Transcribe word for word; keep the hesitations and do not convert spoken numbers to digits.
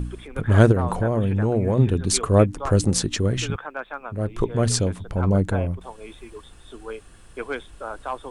Neither inquiry nor wonder described the present situation, and I put myself upon my guard.